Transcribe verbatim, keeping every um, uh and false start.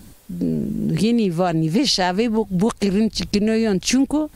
gini van ni vesha ve bok bok rin chikino yon chunko